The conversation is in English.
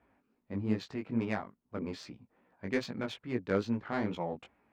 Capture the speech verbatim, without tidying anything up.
and he has taken me out, let me see, I guess it must be a dozen times all.